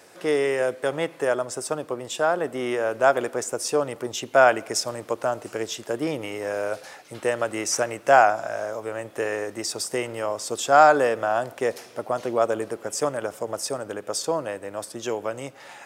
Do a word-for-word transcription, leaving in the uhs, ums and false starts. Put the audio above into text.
che permette all'amministrazione provinciale di dare le prestazioni principali che sono importanti per i cittadini eh, in tema di sanità, eh, ovviamente di sostegno sociale, ma anche per quanto riguarda l'educazione e la formazione delle persone, dei nostri giovani,